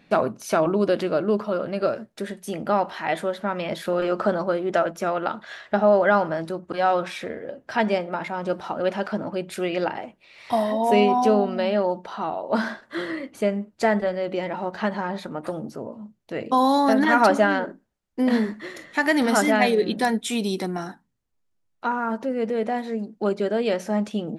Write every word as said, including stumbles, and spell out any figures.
小小路的这个路口有那个就是警告牌，说上面说有可能会遇到郊狼，然后让我们就不要是看见马上就跑，因为他可能会追来，所以就哦没有跑，先站在那边，然后看他什么动作。对，哦，那但是他好像 就是，嗯，他跟你他好们是还有一像段距离的吗？啊，对对对，但是我觉得也算挺